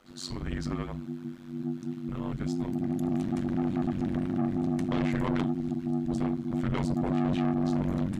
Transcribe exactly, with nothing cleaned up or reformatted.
some of these, uh, no, I guess not. Actually, I was a filosoffer, it's not